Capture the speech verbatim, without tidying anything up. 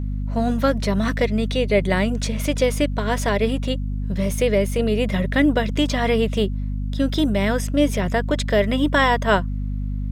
Homework जमा करने की डेडलाइन जैसे जैसे पास आ रही थी, वैसे वैसे मेरी धड़कन बढ़ती जा रही थी, क्योंकि मैं उसमें ज़्यादा कुछ कर नहीं पाया था।